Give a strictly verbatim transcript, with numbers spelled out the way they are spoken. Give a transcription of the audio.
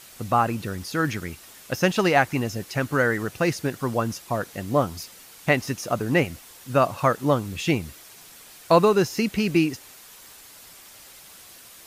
the body during surgery, essentially acting as a temporary replacement for one's heart and lungs, hence its other name, the heart-lung machine. Although the C P B